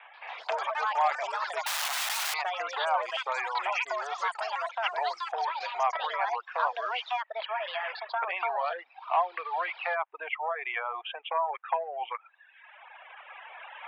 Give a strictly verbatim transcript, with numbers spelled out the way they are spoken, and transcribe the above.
Well, it looks like a little anti-galley sale this year, but more important that my friend recovers. But anyway, on to the recap of this radio. Since all the calls are